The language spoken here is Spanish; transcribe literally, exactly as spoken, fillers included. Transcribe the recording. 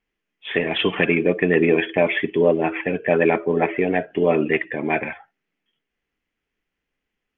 Se ha sugerido que debió estar situada cerca de la población actual de Cámara.